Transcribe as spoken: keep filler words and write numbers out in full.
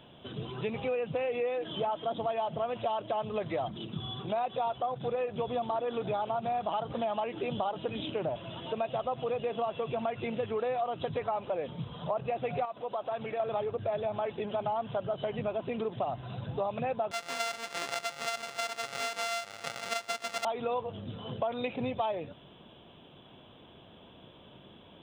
जिनकी वजह से ये यात्रा शोभा यात्रा में चार चांद लग गया। मैं चाहता हूँ पूरे जो भी हमारे लुधियाना में, भारत में, हमारी टीम भारत से रजिस्टर्ड है, तो मैं चाहता हूँ पूरे देशवासियों की हमारी टीम से जुड़े और अच्छे अच्छे काम करें। और जैसे कि आपको पता है मीडिया वाले भाइयों को, पहले हमारी टीम का नाम सरदार सर जी भगत सिंह ग्रुप था, तो हमने भाई लोग पढ़ लिख नहीं पाए,